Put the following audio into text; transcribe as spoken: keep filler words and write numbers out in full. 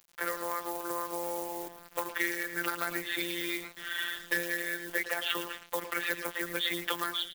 pero lo hago, lo hago porque en el análisis eh, de casos por presentación de síntomas